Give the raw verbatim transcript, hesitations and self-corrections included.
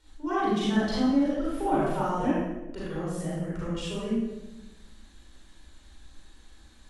"Why did you not tell me of it before, father?" the girl said reproachfully.